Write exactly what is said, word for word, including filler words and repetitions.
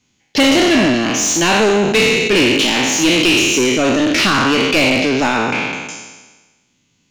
Penderfynas na rôl byth bleidlais i ymgeisydd oedd yn caru'r genedl fawr.